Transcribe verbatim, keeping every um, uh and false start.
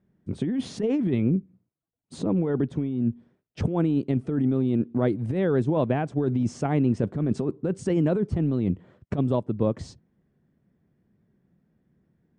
And so you're saving somewhere between twenty and thirty million right there as well. That's where these signings have come in. So let's say another ten million comes off the books.